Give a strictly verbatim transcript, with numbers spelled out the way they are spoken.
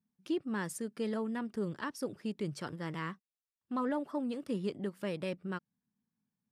kíp mà sư kê lâu năm thường áp dụng khi tuyển chọn gà đá. Màu lông không những thể hiện được vẻ đẹp mà